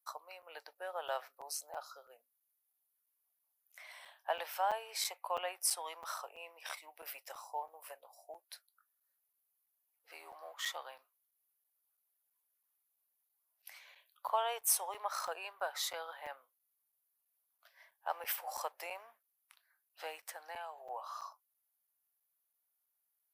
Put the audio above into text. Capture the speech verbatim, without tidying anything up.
חכמים לדבר עליו באוזני אחרים. הלוואי שכל היצורים החיים יחיו בביטחון ובנוחות ויהיו מאושרים. כל היצורים החיים באשר הם, המפוחדים ואיתני הרוח.